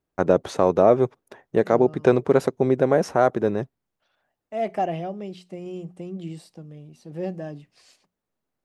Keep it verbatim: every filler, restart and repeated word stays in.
cardápio saudável e acaba Aham. optando por essa comida mais rápida, né? É, cara, realmente tem, tem disso também, isso é verdade.